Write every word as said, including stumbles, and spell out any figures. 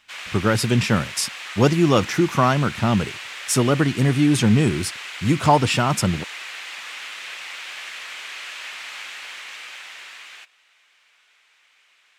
Progressive Insurance. Whether you love true crime or comedy, celebrity interviews or news, you call the shots on...